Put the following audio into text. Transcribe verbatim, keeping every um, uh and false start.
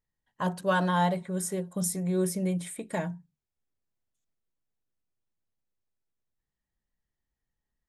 atuar na área que você conseguiu se identificar.